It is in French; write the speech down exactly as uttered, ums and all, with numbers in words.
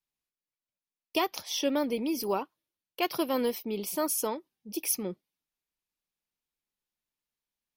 quatre chemin des Mizois, quatre-vingt-neuf mille cinq cents Dixmont